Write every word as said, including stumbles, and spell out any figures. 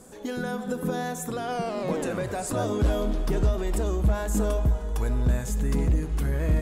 You love the fast love, but you better slow down. You're going too fast, so when last did you pray?